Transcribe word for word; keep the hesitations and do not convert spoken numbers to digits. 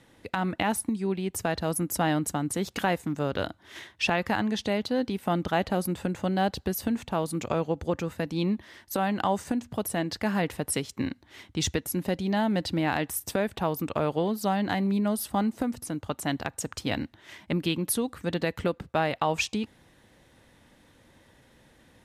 am ersten Juli zweitausendzweiundzwanzig greifen würde. Schalke-Angestellte, die von dreitausendfünfhundert bis fünftausend Euro brutto verdienen, sollen auf fünf Prozent Gehalt verzichten. Die Spitzenverdiener mit mehr als zwölftausend Euro sollen ein Minus von fünfzehn Prozent akzeptieren. Im Gegenzug würde der Klub bei Aufstieg